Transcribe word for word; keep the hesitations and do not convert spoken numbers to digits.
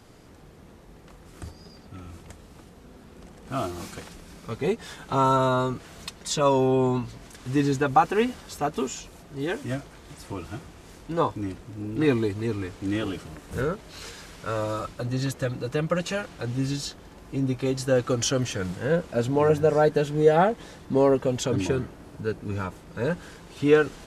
Oh, okay. Okay. Um, so this is the battery status here. Yeah, it's full, huh? No, ne nearly, nearly. Nearly full. Yeah. Uh, and this is tem the temperature, and this is indicates the consumption. Eh? As more yes. as the right as we are, more consumption more. that we have. Eh? Here